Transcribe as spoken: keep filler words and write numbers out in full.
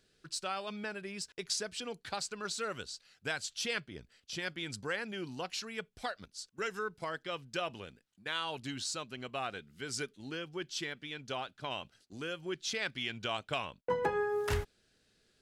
style amenities, exceptional customer service. That's Champion. Champion's brand new luxury apartments. River Park of Dublin. Now do something about it. Visit live with champion dot com. live with champion dot com.